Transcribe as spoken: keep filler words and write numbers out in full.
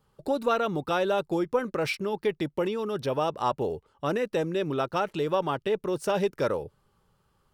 લોકો દ્વારા મુકાયેલા કોઈપણ પ્રશ્નો કે ટિપ્પણીઓનો જવાબ આપો અને તેમને મુલાકાત લેવા માટે પ્રોત્સાહિત કરો.